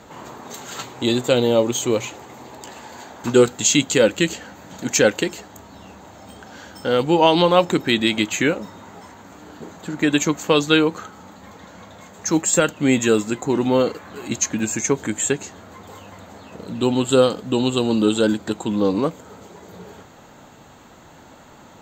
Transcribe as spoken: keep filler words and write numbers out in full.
yedi tane yavrusu var. dört dişi, iki erkek, üç erkek. Ee, bu Alman av köpeği diye geçiyor. Türkiye'de çok fazla yok. Çok sert miyicazlı, koruma içgüdüsü çok yüksek. Domuza, domuz avında özellikle kullanılan.